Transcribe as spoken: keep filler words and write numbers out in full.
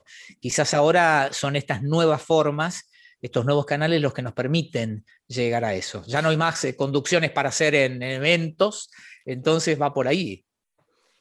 Quizás ahora son estas nuevas formas, estos nuevos canales los que nos permiten llegar a eso. Ya no hay más eh, conducciones para hacer en, en eventos, entonces va por ahí.